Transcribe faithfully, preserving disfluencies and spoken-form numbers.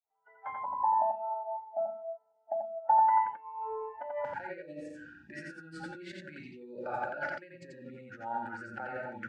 Hi guys, this is an installation video of the ultimate Jelly Bean ROM version five point two.